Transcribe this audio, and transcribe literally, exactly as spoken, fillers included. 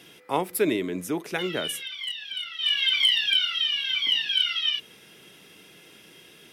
aufzunehmen. So klang das.